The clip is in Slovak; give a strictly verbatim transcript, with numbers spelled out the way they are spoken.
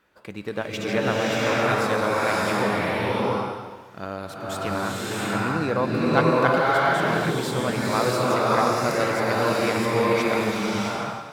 kedy teda ešte žiadna vojenská operácia na Ukrajine nebola spustená. Minulý rok tak, takýmto spôsobom pripisovali klávesnice, ktoré pochádzali z melódie Spojených štátov.